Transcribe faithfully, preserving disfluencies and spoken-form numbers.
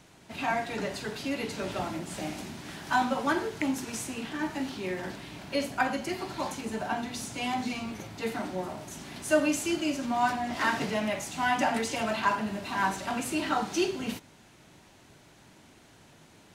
a character that's reputed to have gone insane. Um, but one of the things we see happen here is, are the difficulties of understanding different worlds. So we see these modern academics trying to understand what happened in the past, and we see how deeply